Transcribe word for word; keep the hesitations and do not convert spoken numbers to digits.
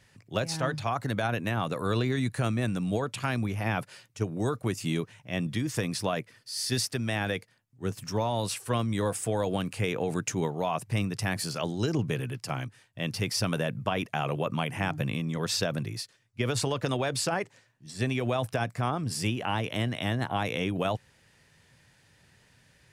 Let's yeah. start talking about it now. The earlier you come in, the more time we have to work with you and do things like systematic withdrawals from your four oh one k over to a Roth, paying the taxes a little bit at a time and take some of that bite out of what might happen in your seventies. Give us a look on the website, zinnia wealth dot com, Z I N N I A Wealth.